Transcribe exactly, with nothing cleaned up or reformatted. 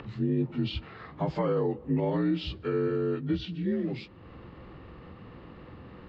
Simples. Rafael, nós é, decidimos